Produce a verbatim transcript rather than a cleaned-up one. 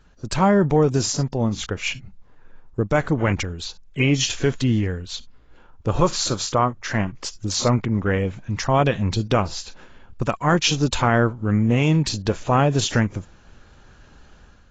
The tire bore this simple inscription: Rebecca Winters, aged fifty years. The hoofs of stock tramped the sunken grave and trod it into dust, but the arch of the tire remained to defy the strength of